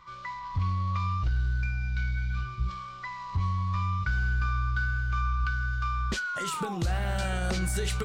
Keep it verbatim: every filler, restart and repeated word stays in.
Ich bin Lance, ich bin